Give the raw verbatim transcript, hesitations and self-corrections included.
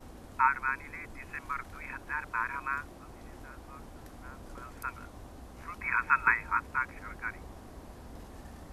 आडवाणीले December दुई हजार बाह्रमा श्रुति हासनलाई हस्ताक्षर गरे।